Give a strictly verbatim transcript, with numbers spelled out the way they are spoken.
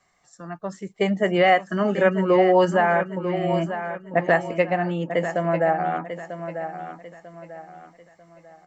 una consistenza diversa, non granulosa, come la classica granita, insomma, da, insomma, da, insomma, da